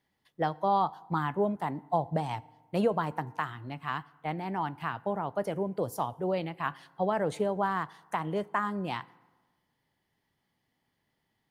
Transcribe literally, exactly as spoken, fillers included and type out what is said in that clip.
แล้วก็มาร่วมกันออกแบบนโยบายต่างๆนะคะและแน่นอนค่ะพวกเราก็จะร่วมตรวจสอบด้วยนะคะเพราะว่าเราเชื่อว่าการเลือกตั้งเนี่ย